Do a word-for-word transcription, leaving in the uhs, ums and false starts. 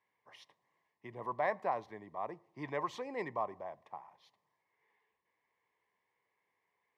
He'd never baptized anybody. He'd never seen anybody baptized.